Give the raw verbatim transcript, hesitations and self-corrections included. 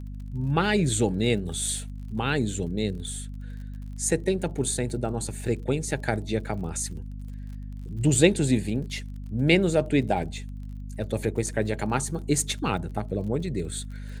mais ou menos, mais ou menos, setenta por cento da nossa frequência cardíaca máxima. duzentos e vinte menos a tua idade. É a tua frequência cardíaca máxima estimada, tá? Pelo amor de Deus.